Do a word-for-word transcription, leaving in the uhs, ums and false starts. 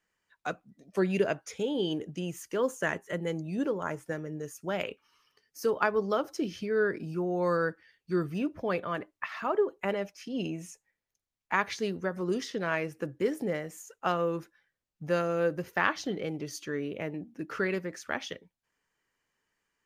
uh, for you to obtain these skill sets and then utilize them in this way. So I would love to hear your, your viewpoint on how do N F Ts actually revolutionize the business of the, the fashion industry and the creative expression?